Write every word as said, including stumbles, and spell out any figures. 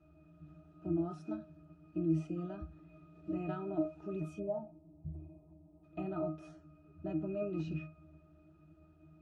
ponosna in vesela, da je ravno policija ena od najpomembnejših